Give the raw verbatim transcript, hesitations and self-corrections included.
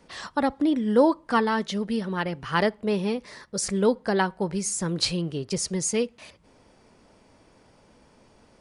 और अपनी लोक कला जो भी हमारे भारत में है उस लोक कला को भी समझेंगे, जिसमें से